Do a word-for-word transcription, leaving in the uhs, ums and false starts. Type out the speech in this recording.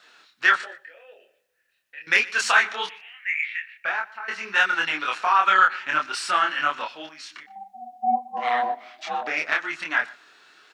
Therefore go and make disciples of all nations, baptizing them in the name of the Father, and of the Son, and of the Holy Spirit. And to obey everything I've